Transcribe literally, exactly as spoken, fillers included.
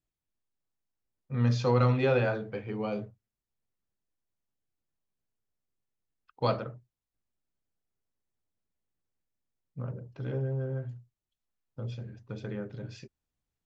Me sobra un día de Alpes igual. Cuatro. Vale, tres. Entonces, esto sería tres.